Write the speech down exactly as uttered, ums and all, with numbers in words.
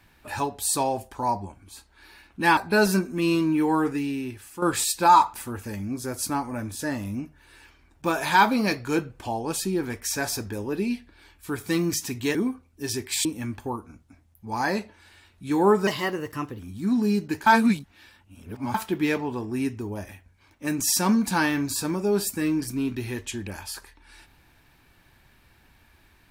help solve problems. Now, it doesn't mean you're the first stop for things. That's not what I'm saying. But having a good policy of accessibility for things to get to is extremely important. Why? You're the head of the company. You lead the guy who you have to be able to lead the way. And sometimes some of those things need to hit your desk.